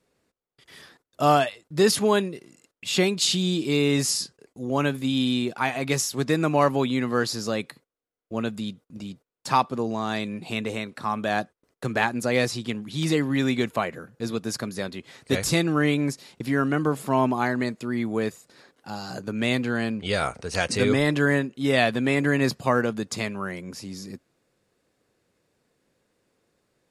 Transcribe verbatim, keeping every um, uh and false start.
Uh, this one, Shang-Chi is one of the, I, I guess within the Marvel universe is like one of the, the top of the line hand-to-hand combat combatants. I guess he can, he's a really good fighter is what this comes down to. The okay. Ten Rings, if you remember from Iron Man three with uh, the Mandarin. Yeah, the tattoo. The Mandarin, yeah, the Mandarin is part of the Ten Rings. He's, it,